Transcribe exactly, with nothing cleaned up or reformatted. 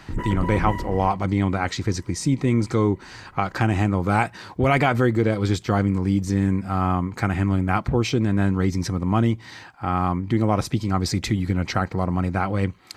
you know, they helped a lot by being able to actually physically see things, go uh, kind of handle that. What I got very good at was just driving the leads in, um, kind of handling that portion, and then raising some of the money. Um, doing a lot of speaking, obviously, too, you can attract a lot of money that way.